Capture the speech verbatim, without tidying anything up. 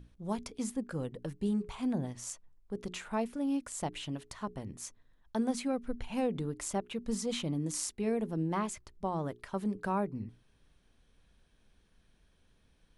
What is the good of being penniless, with the trifling exception of tuppence, unless you are prepared to accept your position in the spirit of a masked ball at Covent Garden?